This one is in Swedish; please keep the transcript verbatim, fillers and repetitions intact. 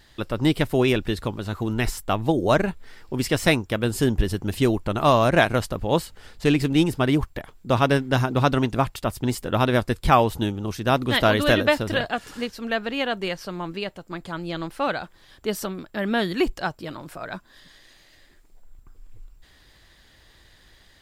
att ni kan få elpriskompensation nästa vår och vi ska sänka bensinpriset med fjorton öre, rösta på oss. Så liksom, det är ingen som hade gjort det. Då hade, det här, då hade de inte varit statsminister. Då hade vi haft ett kaos nu med Nooshi Dadgostar istället. Då är det bättre så att liksom leverera det som man vet att man kan genomföra. Det som är möjligt att genomföra.